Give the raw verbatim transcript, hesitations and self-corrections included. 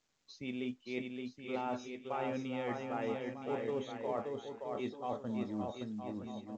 Silicate glass pioneered by Otto Scott is often used.